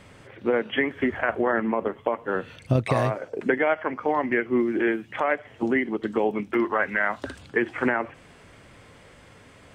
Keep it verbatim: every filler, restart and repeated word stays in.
The jinxie hat-wearing motherfucker. Okay. Uh, the guy from Colombia who is tied for the lead with the Golden Boot right now is pronounced